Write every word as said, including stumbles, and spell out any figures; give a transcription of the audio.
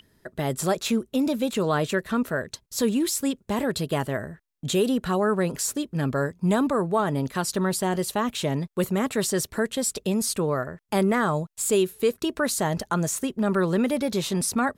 Beds let you individualize your comfort so you sleep better together. J D Power ranks Sleep Number number one in customer satisfaction with mattresses purchased in-store. And now, save fifty percent on the Sleep Number Limited Edition Smart